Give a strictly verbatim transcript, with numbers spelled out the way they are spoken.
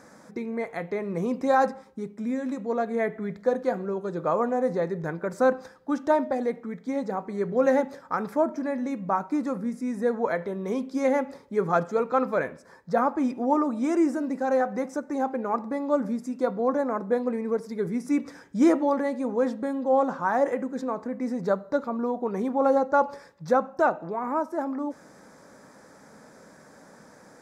Meeting में attend नहीं थे आज, ये क्लियरली बोला गया है ट्वीट करके। हम लोगों का जो गवर्नर है जयदीप धनखड़ सर कुछ टाइम पहले एक ट्वीट किए हैं जहां पे ये बोले हैं अनफॉर्चुनेटली बाकी जो वीसीज है वो अटेंड नहीं किए हैं ये वर्चुअल कॉन्फ्रेंस, जहां पे वो लोग ये रीजन दिखा रहे हैं। आप देख सकते हैं यहाँ पे नॉर्थ बंगाल वीसी क्या बोल रहे हैं, नॉर्थ बंगाल यूनिवर्सिटी के वीसी ये बोल रहे हैं कि waste Bengal higher education authority से जब तक हम लोगों को नहीं बोला जाता, जब तक वहां से हम लोग